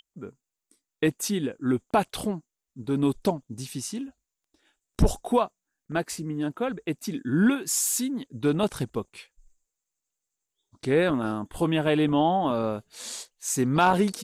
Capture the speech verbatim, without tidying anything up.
est-il le patron de nos temps difficiles? Pourquoi Maximilien Kolbe est-il le signe de notre époque? Ok, on a un premier élément, euh, c'est Marie qui